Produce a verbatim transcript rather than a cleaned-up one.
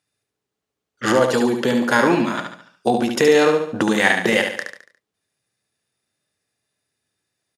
Roco wi pem Karuma obitero dwe adek.